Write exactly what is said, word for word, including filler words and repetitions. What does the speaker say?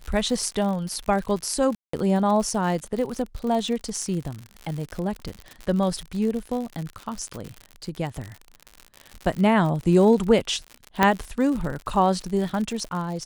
Precious stones sparkled so brightly on all sides that it was a pleasure to see them, and they collected the most beautiful and costly together. But now the old witch had through her caused the hunter's eyes